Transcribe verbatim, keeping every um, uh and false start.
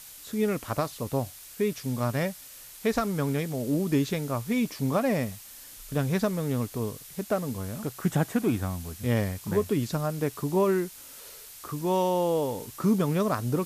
승인을 받았어도 회의 중간에 해산 명령이 뭐 오후 네 시인가 회의 중간에 그냥 해산 명령을 또 했다는 거예요. 그러니까 그 자체도 이상한 거죠. 예, 그것도 네. 이상한데 그걸 그거 그 명령을 안 들었기